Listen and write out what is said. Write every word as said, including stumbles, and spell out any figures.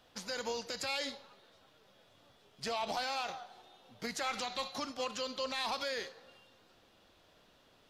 বলতে চাই যে অভয়ার বিচার যতক্ষণ পর্যন্ত না হবে